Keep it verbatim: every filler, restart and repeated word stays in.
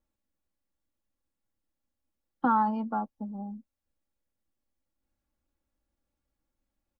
हाँ ये बात तो है।